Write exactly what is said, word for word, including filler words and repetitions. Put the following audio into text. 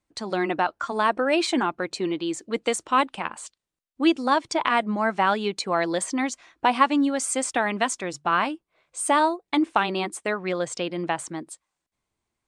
to learn about collaboration opportunities with this podcast. We'd love to add more value to our listeners by having you assist our investors buy, sell, and finance their real estate investments.